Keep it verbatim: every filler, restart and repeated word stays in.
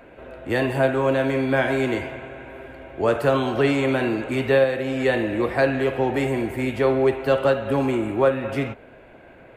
ينهلون من معينه، وتنظيما إداريا يحلق بهم في جو التقدم والجد